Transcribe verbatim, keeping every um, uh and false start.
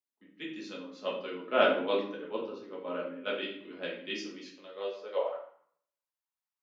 kuid Briti sõnul saab ta juba praegu Valtteri Bottasega paremini läbi kui ühegi teise võistkonnakaaslasega varem.